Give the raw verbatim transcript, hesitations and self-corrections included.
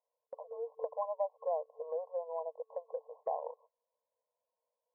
Please took one of us drugs and laid her in one of the princess's bowls.